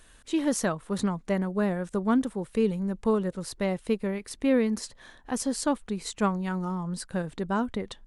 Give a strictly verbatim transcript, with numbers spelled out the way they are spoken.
She herself was not then aware of the wonderful feeling the poor little spare figure experienced as her softly strong young arms curved about it.